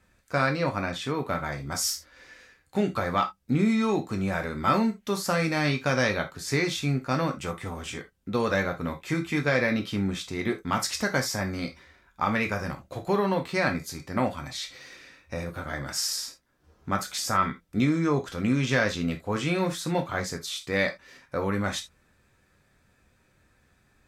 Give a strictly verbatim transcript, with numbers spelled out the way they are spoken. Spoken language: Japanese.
方にお話を伺います。今回はニューヨークにあるマウントサイナイ医科大学精神科の助教授、同大学の救急外来に勤務している松木隆さんにアメリカでの心のケアについてのお話、えー、伺います。松木さん、ニューヨークとニュージャージーに個人オフィスも開設しておりました。